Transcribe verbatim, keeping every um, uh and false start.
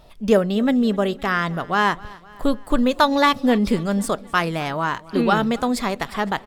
เดี๋ยวนี้มันมีบริการแบบว่าคุณคุณไม่ต้องแลกเงินถือเงินสดไปแล้วอะหรือว่าไม่ต้องใช้แต่แค่บัตร